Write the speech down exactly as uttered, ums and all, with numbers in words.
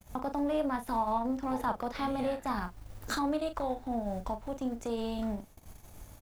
เราก็ต้องรีบมาซ้อมโทรศัพท์ก็แทบไม่ได้จับเขาไม่ได้โกหกเขาพูดจริงๆ